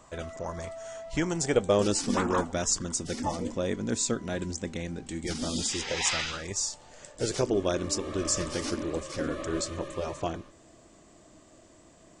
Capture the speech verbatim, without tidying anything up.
item for me. Humans get a bonus when they wear vestments of the Conclave, and there's certain items in the game that do give bonuses based on race. There's a couple of items that will do the same thing for dwarf characters, and hopefully I'll find